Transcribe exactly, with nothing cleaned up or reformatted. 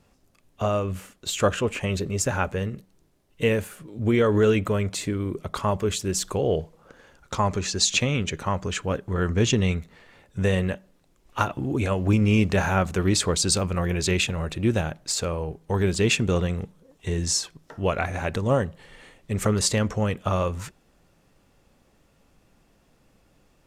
of structural change that needs to happen if we are really going to accomplish this goal, accomplish this change, accomplish what we're envisioning. Then uh, you know we need to have the resources of an organization in order to do that. So organization building is what I had to learn. And from the standpoint of